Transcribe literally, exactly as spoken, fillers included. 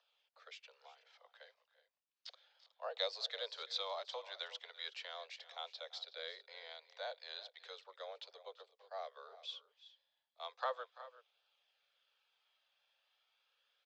Christian life. Okay, okay. All right, guys, let's get into it. So I told you there's going to be a challenge to context today, and that is because we're going to the book of Proverbs. Um, Proverb, Proverb.